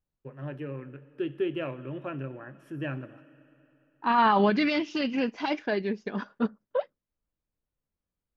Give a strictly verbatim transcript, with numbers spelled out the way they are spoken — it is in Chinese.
我然后就轮对对调轮换着玩，是这样的吧？啊，我这边是就是猜出来就行。